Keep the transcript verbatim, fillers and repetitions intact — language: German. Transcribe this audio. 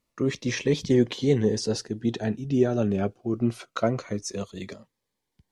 Durch die schlechte Hygiene ist das Gebiet ein idealer Nährboden für Krankheitserreger.